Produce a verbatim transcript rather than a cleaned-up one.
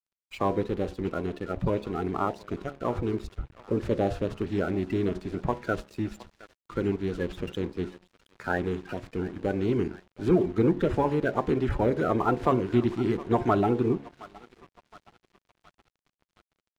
Schau bitte, dass du mit einer Therapeutin, einem Arzt Kontakt aufnimmst. Und für das, was du hier an Ideen aus diesem Podcast ziehst, können wir selbstverständlich keine Haftung übernehmen. So, genug der Vorrede, ab in die Folge. Am Anfang rede ich eh nochmal lang genug.